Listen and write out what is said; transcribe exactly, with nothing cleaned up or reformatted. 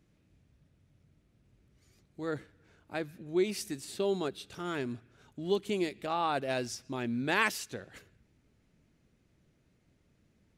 Where I've wasted so much time looking at God as my master.